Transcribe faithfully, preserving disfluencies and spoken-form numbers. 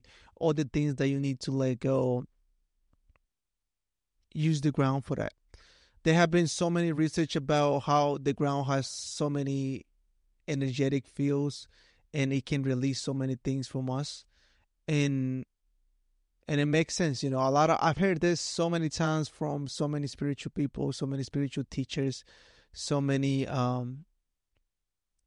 all the things that you need to let go. Use the ground for that. There have been so many research about how the ground has so many energetic fields and it can release so many things from us. And and it makes sense, you know, a lot of, I've heard this so many times from so many spiritual people, so many spiritual teachers, so many um,